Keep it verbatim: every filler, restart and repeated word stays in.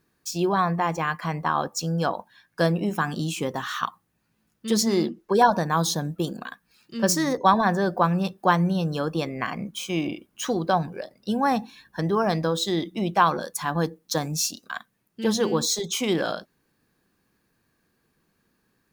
希望大家看到精油跟预防医学的好，就是不要等到生病嘛。可是往往这个观念观念有点难去触动人，因为很多人都是遇到了才会珍惜嘛，就是我失去了